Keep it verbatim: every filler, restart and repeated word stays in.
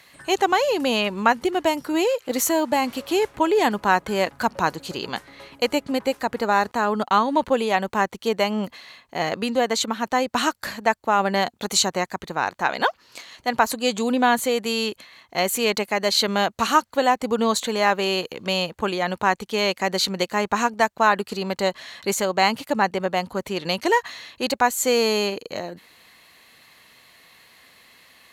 ඒ තමයි මේ මධ්‍යම බැංකුවේ රිසර්ව් බැංක් එකේ පොලි අනුපාතය කප්පාදු කිරීම. එතෙක් මෙතෙක් අපිට වාර්තා වුණු අවම පොලි අනුපාතිකය දැන් බිංදුව දශම හතයි පහක් දක්වා වන ප්‍රතිශතයක් අපිට වාර්තා වෙනවා. දැන් පසුගිය ජූනි මාසයේදී සියයට එක දශම පහක් වෙලා තිබුණු ඕස්ට්‍රේලියාවේ මේ පොලි අනුපාතිකය එක දශම දෙකයි පහක් දක්වා අඩු කිරීමට රිසර්ව් බැංක් එක මධ්‍යම බැංකුව තීරණය කළා. ඊට පස්සේ